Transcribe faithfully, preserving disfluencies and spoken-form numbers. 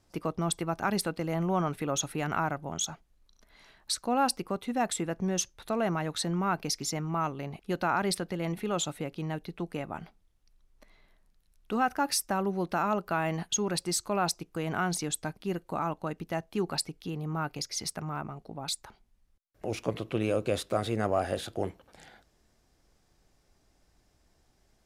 Skolastikot nostivat Aristoteleen luonnonfilosofian arvonsa. Skolastikot hyväksyivät myös Ptolemaioksen maakeskisen mallin, jota Aristoteleen filosofiakin näytti tukevan. tuhatkaksisataaluvulta alkaen suuresti skolastikkojen ansiosta kirkko alkoi pitää tiukasti kiinni maakeskisestä maailmankuvasta. Uskonto tuli oikeastaan siinä vaiheessa, kun